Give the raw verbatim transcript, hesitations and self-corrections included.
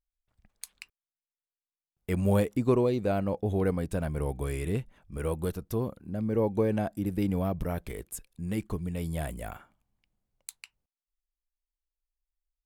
Ĩmwe igũrũ wa ithano ũhũre maita na mĩrongo ĩrĩ, mĩrongo ĩtatũ na mĩrongo ĩna irĩ thĩinĩ wa brackets nĩ ikũmi na inyanya.